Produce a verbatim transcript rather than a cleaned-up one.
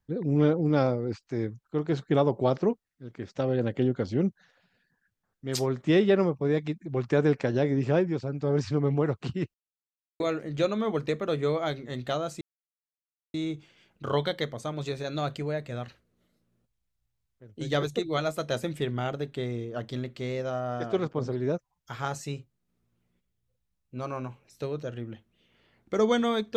una, una, este, creo que es grado cuatro, el que estaba en aquella ocasión. Me volteé y ya no me podía qui- voltear del kayak y dije, ay, Dios santo, a ver si no me muero aquí. Igual, yo no me volteé, pero yo en, en cada sí, sí roca que pasamos, yo decía, no, aquí voy a quedar. Y ya ves que Perfecto. igual hasta te hacen firmar de que a quién le Es tu queda. con- responsabilidad. Ajá, sí. No, no, no, estuvo terrible. Pero bueno, Héctor.